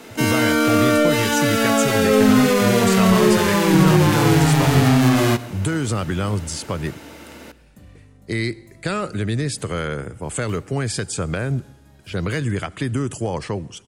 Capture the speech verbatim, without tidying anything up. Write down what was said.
Ouvert. Combien de fois j'ai reçu des captures d'écran où on se ramasse avec une ambulance disponible, deux ambulances disponibles. Et quand le ministre va faire le point cette semaine, j'aimerais lui rappeler deux, trois choses.